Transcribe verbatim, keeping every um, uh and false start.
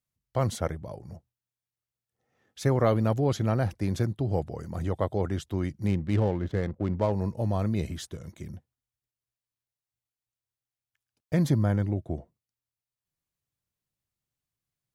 Panssarivaunu. Seuraavina vuosina nähtiin sen tuhovoima, joka kohdistui niin viholliseen kuin vaunun omaan miehistöönkin. Ensimmäinen luku.